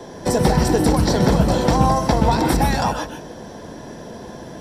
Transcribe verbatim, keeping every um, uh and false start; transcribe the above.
To flash the torch and put on for my town.